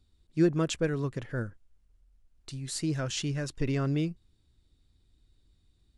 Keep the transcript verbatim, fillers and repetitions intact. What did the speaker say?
You had much better look at her. Do you see how she has pity on me?